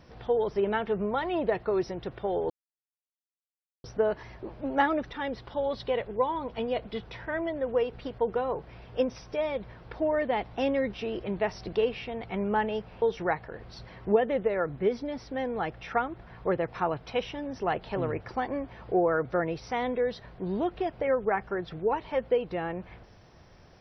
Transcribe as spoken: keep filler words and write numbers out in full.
polls, the amount of money that goes into polls, the amount of times polls get it wrong and yet determine the way people go. Instead, pour that energy, investigation, and money into records, whether they're businessmen like Trump or they're politicians like Hillary Clinton or Bernie Sanders. Look at their records. What have they done?